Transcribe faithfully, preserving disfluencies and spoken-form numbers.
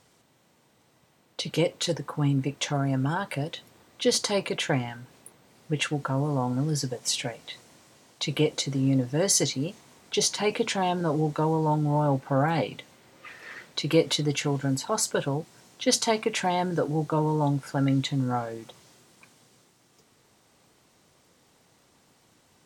To get to the Queen Victoria Market, just take a tram, which will go along Elizabeth Street. To get to the university, just take a tram that will go along Royal Parade. To get to the Children's Hospital, just take a tram that will go along Flemington Road.